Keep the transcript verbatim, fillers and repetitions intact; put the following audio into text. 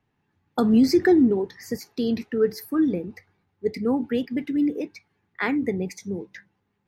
A musical note sustained to its full length, with no break between it and the next note.